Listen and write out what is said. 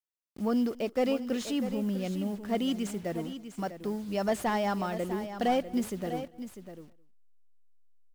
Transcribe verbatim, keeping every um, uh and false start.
ಒಂದು ಎಕರೆ ಕೃಷಿ ಭೂಮಿಯನ್ನು ಖರೀದಿಸಿದರು ಮತ್ತು ವ್ಯವಸಾಯ ಮಾಡಲು ಪ್ರಯತ್ನಿಸಿದರು.